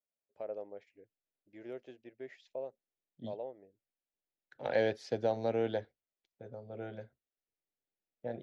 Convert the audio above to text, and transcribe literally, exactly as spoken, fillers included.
paradan başlıyor. bin dört yüz bin beş yüz falan. İyi. Alamam yani. Ha, evet, sedanlar öyle. Sedanlar öyle. Yani